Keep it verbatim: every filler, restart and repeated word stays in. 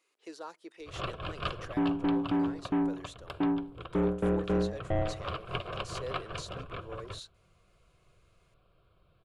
His occupation at length attracted the roving eyes of Featherstone, who pulled forth his head from his hammock and said in a sleepy voice,